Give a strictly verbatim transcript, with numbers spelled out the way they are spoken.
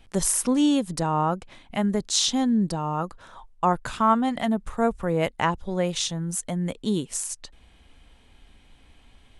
The sleeve dog and the chin dog are common and appropriate appellations in the East.